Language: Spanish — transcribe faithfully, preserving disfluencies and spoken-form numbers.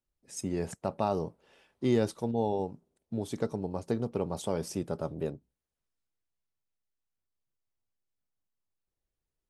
Sí, es tapado. Y es como música como más tecno, pero más suavecita también.